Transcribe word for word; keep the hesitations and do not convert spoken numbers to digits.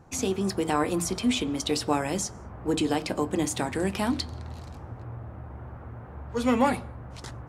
Savings with our institution, Mister Suarez. Would you like to open a starter account? Where's my money?